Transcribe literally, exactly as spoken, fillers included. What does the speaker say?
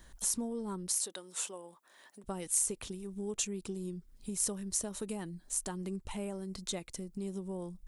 A small lamp stood on the floor, and by its sickly, watery gleam he saw himself again, standing pale and dejected near the wall.